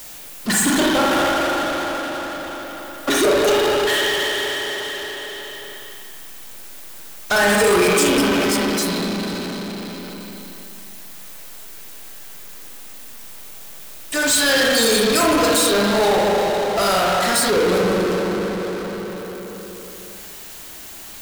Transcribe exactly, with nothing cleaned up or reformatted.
呃，有人进口的是不是？就是你用的时候，呃，它是有温度的。